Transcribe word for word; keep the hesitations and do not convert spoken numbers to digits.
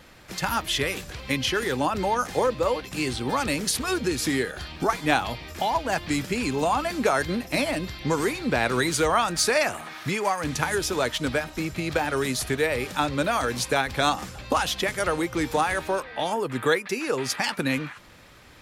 Top shape. Ensure your lawnmower or boat is running smooth this year. Right now, all F V P lawn and garden and marine batteries are on sale. View our entire selection of F V P batteries today on Menards dot com. Plus, check out our weekly flyer for all of the great deals happening